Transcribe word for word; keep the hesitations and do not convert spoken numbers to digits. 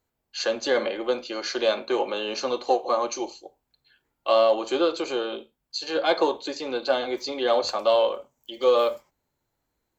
神借着每个问题和试炼对我们人生的拓宽和祝福。呃，我觉得就是其实 Echo 最近的这样一个经历让我想到一个